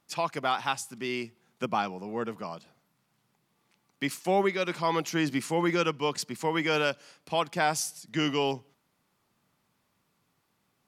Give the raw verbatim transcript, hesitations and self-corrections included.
talk about has to be the Bible, the Word of God. Before we go to commentaries, before we go to books, before we go to podcasts, Google,